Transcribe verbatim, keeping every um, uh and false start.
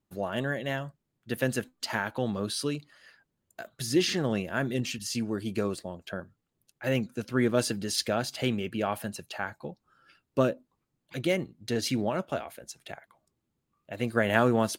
line right now, defensive tackle mostly. Uh, positionally, I'm interested to see where he goes long term. I think the three of us have discussed, hey, maybe offensive tackle. But again, does he want to play offensive tackle? I think right now he wants to